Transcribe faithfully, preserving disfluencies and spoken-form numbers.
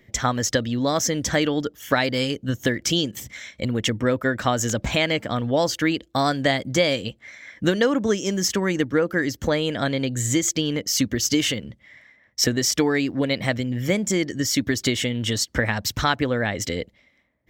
Thomas W. Lawson titled Friday the thirteenth, in which a broker causes a panic on Wall Street on that day. Though notably in the story, the broker is playing on an existing superstition. So this story wouldn't have invented the superstition, just perhaps popularized it.